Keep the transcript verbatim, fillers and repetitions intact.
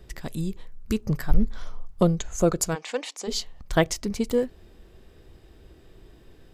K I bieten kann. Und Folge zweiundfünfzig trägt den Titel